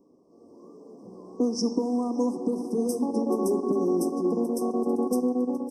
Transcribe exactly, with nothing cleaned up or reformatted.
Hoje o bom amor perfeito no meu peito